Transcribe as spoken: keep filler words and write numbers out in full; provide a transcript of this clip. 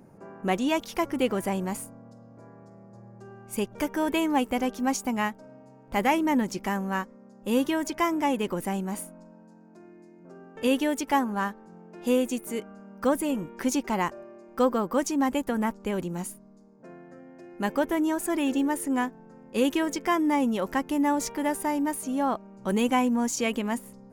マリア企画でございます。せっかくお電話いただきましたが、ただいまの時間は営業時間外でございます。営業時間は平日ごぜんくじからごごごじまでとなっております。誠に恐れ入りますが、営業時間内におかけ直しくださいますようお願い申し上げます。